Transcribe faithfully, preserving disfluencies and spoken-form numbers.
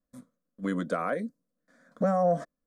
we would die? Well,